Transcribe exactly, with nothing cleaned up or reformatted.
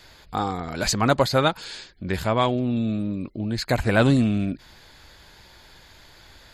Uh, la semana pasada dejaba un, un escarcelado in,